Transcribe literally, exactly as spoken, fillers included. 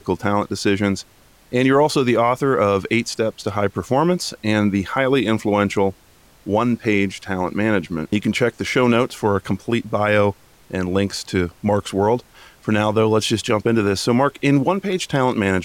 talent decisions. And you're also the author of Eight Steps to High Performance and the highly influential One Page Talent Management. You can check the show notes for a complete bio and links to Mark's world. For now, though, let's just jump into this. So, Mark, in One Page Talent Management,